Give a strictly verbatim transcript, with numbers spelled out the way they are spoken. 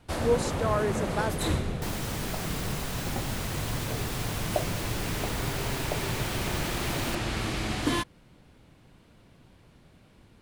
Your star is about to...